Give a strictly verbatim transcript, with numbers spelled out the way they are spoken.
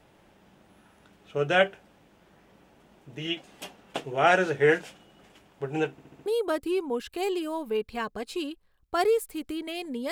so that the wire is held between the ની બધી મુશ્કેલીઓ વેઠ્યા પછી પરિસ્થિતિને નિયંત્રણમાં